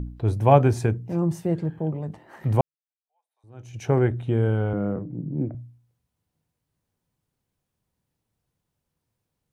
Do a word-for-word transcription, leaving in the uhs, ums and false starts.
to je dvadeset... Imam svijetli pogled. Znači čovjek je